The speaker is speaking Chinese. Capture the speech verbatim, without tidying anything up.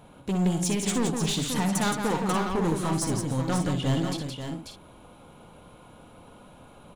病例接触或是参加过高暴露风险活动的人体。